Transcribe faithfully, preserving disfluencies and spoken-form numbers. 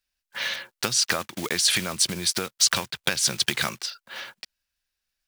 Das gab U S-Finanzminister Scott Bessent bekannt.